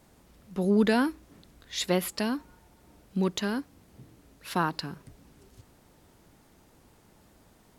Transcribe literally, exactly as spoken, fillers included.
Bruder, Schwester, Mutter, Vater.